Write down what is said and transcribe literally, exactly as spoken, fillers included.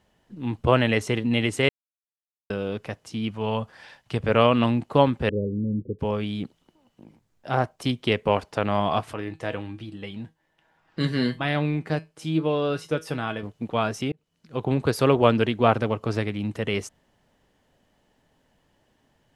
un po' nelle serie nelle serie uhm, cattivo che però non compie realmente poi atti che portano a farlo diventare un villain. Mh-mh. Ma è un cattivo situazionale quasi, o comunque solo quando riguarda qualcosa che gli interessa.